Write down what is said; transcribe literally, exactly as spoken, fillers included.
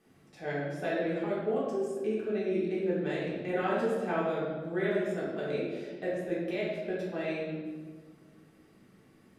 terms. Say to me, "Hope, what does equity even mean?" And I just tell them really simply, it's the gap between